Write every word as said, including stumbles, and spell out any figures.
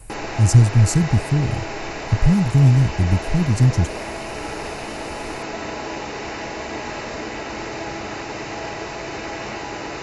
As has been said before, a plant growing up would be quite as interesting.